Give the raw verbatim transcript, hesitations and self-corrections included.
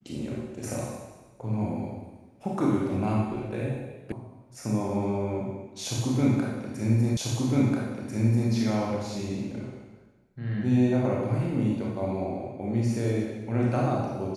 域によってさ、この北部と南部でその食文化って全然食文化って全然違うらしいのよ。うん。で、だからバインミーとかもお店、俺ダナンってこっ